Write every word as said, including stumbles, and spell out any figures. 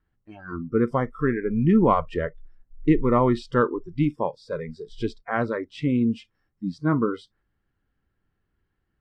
Um, but if I created a new object, it would always start with the default settings. It's just as I change these numbers,